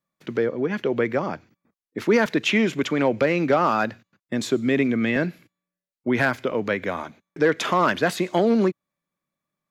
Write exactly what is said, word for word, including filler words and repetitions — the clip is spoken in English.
to obey, we have to obey God. If we have to choose between obeying God and submitting to men, we have to obey God. There are times, that's the only